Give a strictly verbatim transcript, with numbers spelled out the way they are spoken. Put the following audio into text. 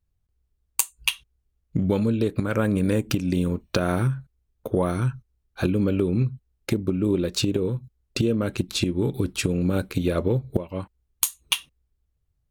Bwome oleg ma rangine kilingo tar, kwar, alum alum ki blue lacido tye ma kicibo ocung ma kiyabo woko.